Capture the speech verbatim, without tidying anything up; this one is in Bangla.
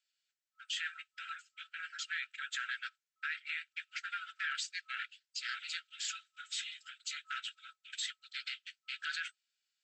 সে বিদ্যালয় বলবেন আসলে কেউ জানে না। তাই নিয়ে বিদ্যালয়তে আসতে পারে যে আমি যে পরিশ্রম করছি এবং যে কাজগুলো করছি প্রতিদিন এই কাজের